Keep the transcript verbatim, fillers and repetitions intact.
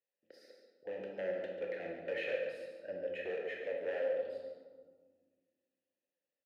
went on to become bishops in the Church of Wales.